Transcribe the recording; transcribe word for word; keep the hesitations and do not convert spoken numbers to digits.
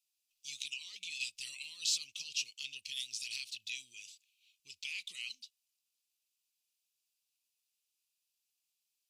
You can argue that there are some cultural underpinnings that have to do with, with background.